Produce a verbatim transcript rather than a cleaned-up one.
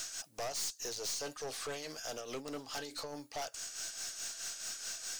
bus is a central frame and aluminum honeycomb platform.